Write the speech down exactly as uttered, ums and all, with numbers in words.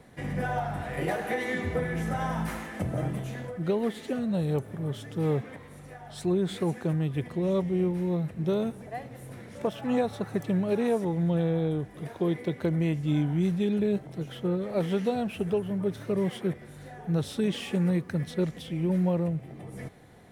Галустяна я просто слышал, Comedy Club его, да. Посмеяться хотим. Реву мы в какой-то комедии видели, так что ожидаем, что должен быть хороший, насыщенный концерт с юмором.